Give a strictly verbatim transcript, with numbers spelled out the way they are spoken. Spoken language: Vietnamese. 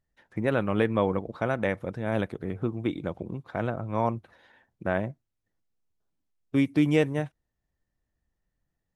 Thứ nhất là nó lên màu nó cũng khá là đẹp, và thứ hai là kiểu cái hương vị nó cũng khá là ngon đấy. Tuy tuy nhiên nhá,